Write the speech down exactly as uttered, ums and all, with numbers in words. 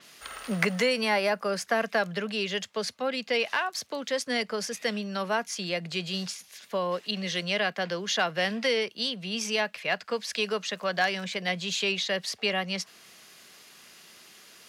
Gdynia jako startup drugiej Rzeczpospolitej, a współczesny ekosystem innowacji jak dziedzictwo inżyniera Tadeusza Wendy i wizja Kwiatkowskiego przekładają się na dzisiejsze wspieranie